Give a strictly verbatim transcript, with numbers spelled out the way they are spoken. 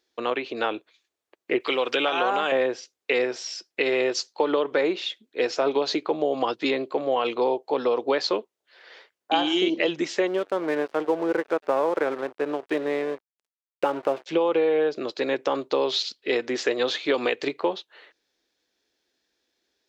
lona original. El color de la ah. lona es, es, es color beige, es algo así como más bien como algo color hueso. Ah, y sí. el diseño también es algo muy recatado, realmente no tiene tantas flores, no tiene tantos eh, diseños geométricos.